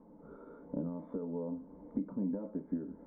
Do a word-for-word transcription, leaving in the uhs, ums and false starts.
and also uh, get cleaned up if you're